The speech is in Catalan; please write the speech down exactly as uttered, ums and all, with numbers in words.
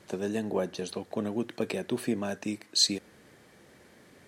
de llenguatges del conegut paquet ofimàtic si